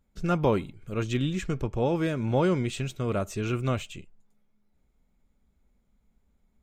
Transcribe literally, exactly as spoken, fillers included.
Naboi. Rozdzieliliśmy po połowie moją miesięczną rację żywności.